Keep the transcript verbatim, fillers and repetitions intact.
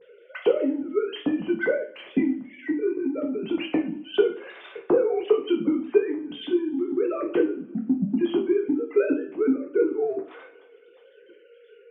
Star universities attract huge numbers of students, so there are all sorts of good things. We're not going to disappear from the planet. We're not going to all